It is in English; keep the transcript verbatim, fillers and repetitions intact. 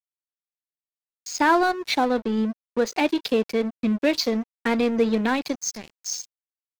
Salem Chalabi was educated in Britain and in the United States.